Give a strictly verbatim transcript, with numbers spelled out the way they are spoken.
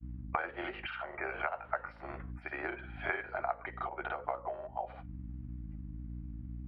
Weil die Lichtschranke Radachsen zählt, fällt ein abgekoppelter Waggon auf.